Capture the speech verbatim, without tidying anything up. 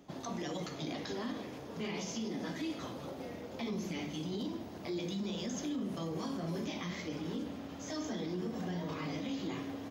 قبل وقت الإقلاع بعشرين دقيقة. المسافرين الذين يصلوا البوابة متأخرين سوف لن يقبلوا على الرحلة.